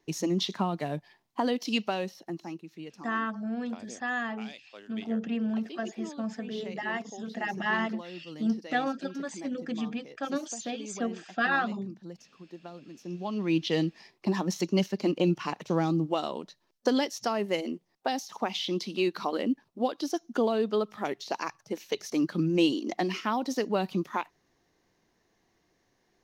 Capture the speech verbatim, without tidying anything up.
Jason in Chicago. Hello to you both, and thank you for your time. Tá, muito, sabe? Não cumpri muito com as responsabilidades do trabalho. Então, eu tô numa sinuca de bico que eu não sei se eu falo. Political developments in one region can have a significant impact around the world. So let's dive in. First question to you, Colin. What does a global approach to active fixed income mean, and how does it work in practice?